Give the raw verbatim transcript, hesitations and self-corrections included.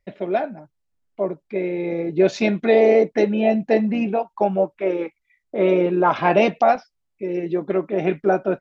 venezolana, porque yo siempre tenía entendido como que eh, las arepas, que yo creo que es el plato